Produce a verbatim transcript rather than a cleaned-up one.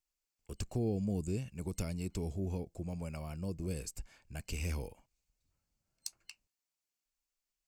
Utuko umuthi ni gutanyitwo huho kuma mwena wa northwest na kiheho.